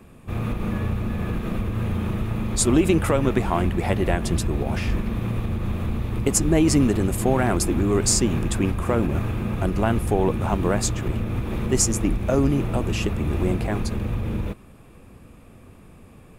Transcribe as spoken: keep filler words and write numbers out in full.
So leaving Cromer behind, we headed out into the Wash. It's amazing that in the four hours that we were at sea between Cromer and landfall at the Humber Estuary, this is the only other shipping that we encountered.